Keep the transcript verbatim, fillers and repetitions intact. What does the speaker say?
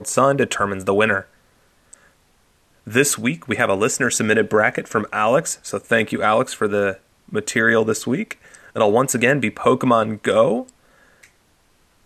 sun determines the winner. This week we have a listener-submitted bracket from Alex, so thank you, Alex, for the material this week. It'll once again be Pokemon Go.